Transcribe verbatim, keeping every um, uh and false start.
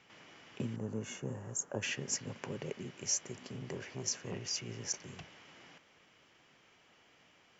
Indonesia has assured Singapore that it is taking the haze very seriously.